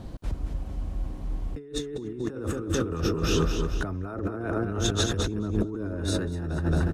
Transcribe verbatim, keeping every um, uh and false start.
És collita de fruits grossos, que amb l'arbre no s'escatima cura assenyada.